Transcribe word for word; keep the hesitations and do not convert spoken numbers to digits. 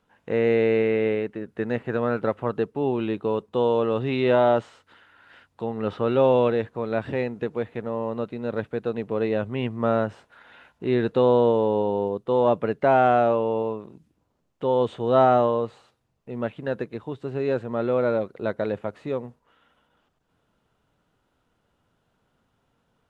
eh, te- tenés que tomar el transporte público todos los días, con los olores, con la gente, pues que no, no tiene respeto ni por ellas mismas, ir todo, todo apretado, todos sudados. Imagínate que justo ese día se malogra la, la calefacción.